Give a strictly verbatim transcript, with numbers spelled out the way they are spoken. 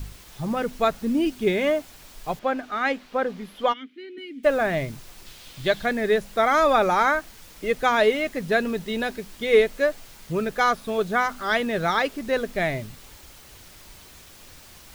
हमर पत्नी के अपन आँखि पर विश्वासे नहीं भेलनि जखन रेस्तरां वाला एकाएक जन्मदिनक केक हुनका सोझा आनि राखि देलकनि।